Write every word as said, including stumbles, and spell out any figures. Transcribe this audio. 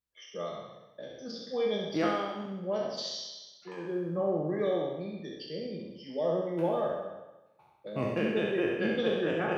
Extra. At this point in Yep. time, what's there, there's no real need to change. You are who you are. Uh, even if even if you're not